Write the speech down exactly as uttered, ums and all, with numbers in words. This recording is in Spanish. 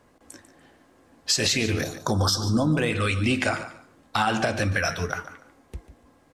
Se sirve, como su nombre lo indica, a alta temperatura.